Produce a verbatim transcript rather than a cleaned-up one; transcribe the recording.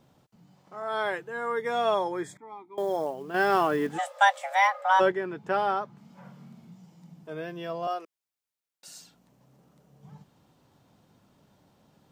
Alright, there we go. We struck oil. Now you just, just put your vent plug in the top, and then you'll un